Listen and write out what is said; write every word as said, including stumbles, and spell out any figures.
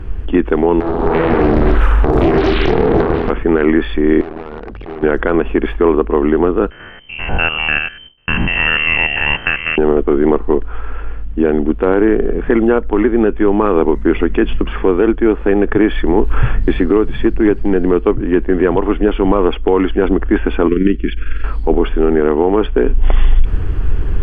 κοίται μόνο προσπαθεί να λύσει επικοινωνιακά, να χειριστεί όλα τα προβλήματα. Με τον Δήμαρχο Γιάννη Μπουτάρη, θέλει μια πολύ δυνατή ομάδα από πίσω και έτσι το ψηφοδέλτιο θα είναι κρίσιμο η συγκρότησή του για την, αντιμετώπιση, για την διαμόρφωση μιας ομάδας πόλης, μιας μεικτής Θεσσαλονίκης όπως την ονειρευόμαστε.